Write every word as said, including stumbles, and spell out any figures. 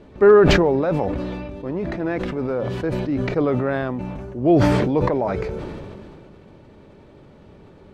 spiritual level, when you connect with a fifty kilogram wolf look-alike,